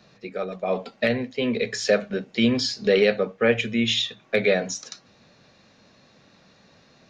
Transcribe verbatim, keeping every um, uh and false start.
Skeptical about anything except the things they have a prejudice against.